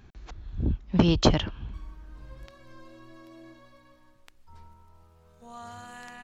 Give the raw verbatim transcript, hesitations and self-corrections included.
вечер.